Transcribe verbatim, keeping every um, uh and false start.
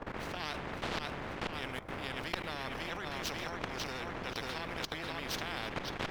thought, thought in, in Vietnam, every piece of art was the, that the communist Vietnamese had